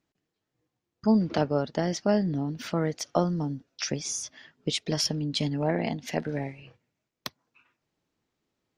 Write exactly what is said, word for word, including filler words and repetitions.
Punta Gorda is well known for its almond trees, which blossom in January and February.